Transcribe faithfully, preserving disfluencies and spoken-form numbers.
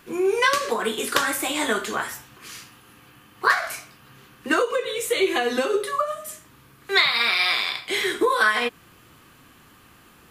nobody is gonna say hello to us. What? Nobody say hello to us? Meh. Why?